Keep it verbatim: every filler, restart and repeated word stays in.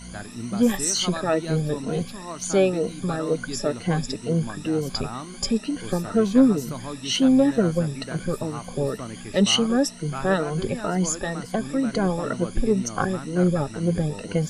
Yes, she cried vehemently, saying it with my look of sarcastic incredulity. Taken from her room! She never went of her own accord, and she must be found if I spend every dollar of a pittance I have laid up in the bank against